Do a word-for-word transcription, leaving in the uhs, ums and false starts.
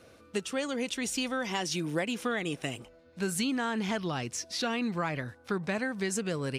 The trailer hitch receiver has you ready for anything. The Xenon headlights shine brighter for better visibility.